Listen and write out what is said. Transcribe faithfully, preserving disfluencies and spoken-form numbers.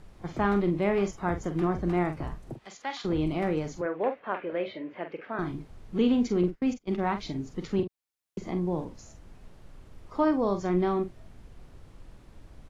are found in various parts of North America, especially in areas where wolf populations have declined, leading to increased interactions between coyotes and wolves. Coy wolves are known